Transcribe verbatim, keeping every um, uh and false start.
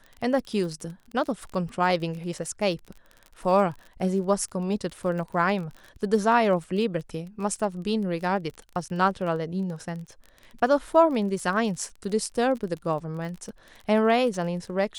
and accused not of contriving his escape, for, as he was committed for no crime, the desire of liberty must have been regarded as natural and innocent, but of forming designs to disturb the government and raise an insurrection